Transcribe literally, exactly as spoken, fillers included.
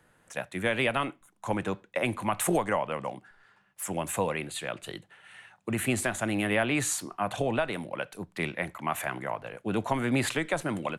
trettio. Vi har redan kommit upp en komma två grader av dem från förindustriell tid. Och det finns nästan ingen realism att hålla det målet upp till en komma fem grader. Och då kommer vi misslyckas med målet.